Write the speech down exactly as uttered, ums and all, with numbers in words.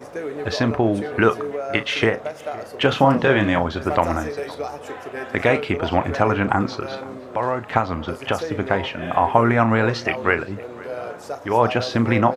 The simple, look, it's shit, just won't do in the eyes of the dominators. The gatekeepers want intelligent answers. Borrowed chasms of justification are wholly unrealistic, really. You are just simply not